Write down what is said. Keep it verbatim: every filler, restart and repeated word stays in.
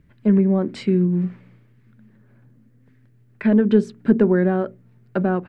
and we want to kind of just put the word out about